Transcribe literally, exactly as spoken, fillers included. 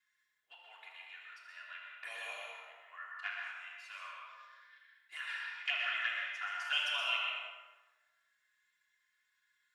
what more can you give us, man? Like, we can do more type of thing. So, yeah, it got pretty hectic at times. That's why, like,